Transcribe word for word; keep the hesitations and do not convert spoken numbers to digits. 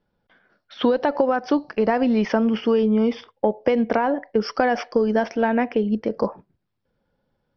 Zuetako batzuk erabili izan duzue inoiz OpenTrad euskarazko idazlanak egiteko.